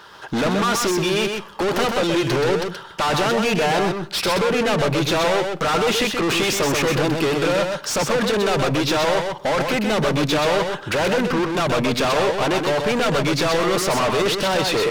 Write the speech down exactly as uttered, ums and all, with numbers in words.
લમ્માસિંગી, કોથાપલ્લી ધોધ, તાજાંગી ડેમ, સ્ટ્રોબેરીના બગીચાઓ, પ્રાદેશિક કૃષિ સંશોધન કેન્દ્ર, સફરજનના બગીચાઓ, ઓર્કિડના બગીચાઓ, ડ્રેગન ફ્રૂટના બગીચાઓ અને કોફીના બગીચાઓનો સમાવેશ થાય છે.